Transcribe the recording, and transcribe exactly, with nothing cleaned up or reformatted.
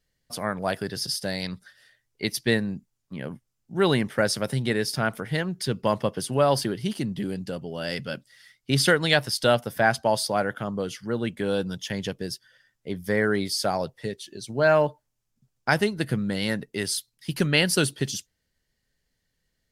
aren't likely to sustain. It's been, you know, really impressive. I think it is time for him to bump up as well, see what he can do in double A, but he's certainly got the stuff. The fastball slider combo is really good, and the changeup is a very solid pitch as well. I think the command is, he commands those pitches